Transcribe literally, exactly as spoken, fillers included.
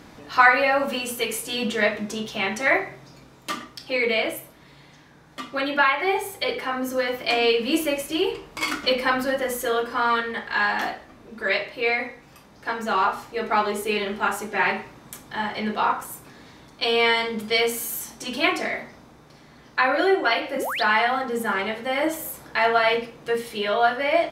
Hario V sixty Drip Decanter. Here it is. When you buy this, it comes with a V sixty. It comes with a silicone uh, grip here. Comes off. You'll probably see it in a plastic bag uh, in the box. And this decanter. I really like the style and design of this. I like the feel of it.